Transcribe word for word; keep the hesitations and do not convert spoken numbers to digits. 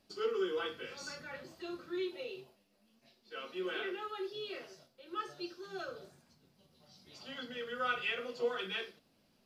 It's literally like this. Oh my god, it's so creepy. So if you There's no one here. It must be closed. Excuse me, we were on Animal Tour and then